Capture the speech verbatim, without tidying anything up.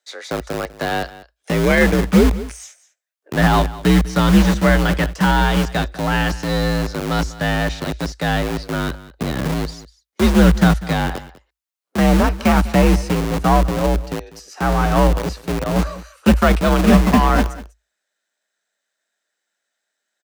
or something like that. They wear no boots. They have boots on. He's just wearing like a tie. He's got glasses, a mustache, like this guy who's not, yeah, he's, he's no tough guy. Man, that cafe scene with all the old dudes is how I always feel whenever I go into a bar.